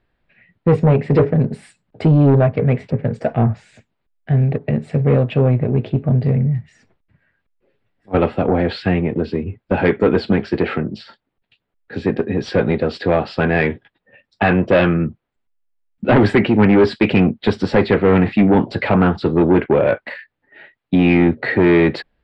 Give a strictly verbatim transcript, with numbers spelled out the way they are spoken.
this makes a difference to you like it makes a difference to us. And it's a real joy that we keep on doing this. I love that way of saying it, Lizzie. The hope that this makes a difference, because it, it certainly does to us, I know. And um, I was thinking when you were speaking, just to say to everyone, if you want to come out of the woodwork, you could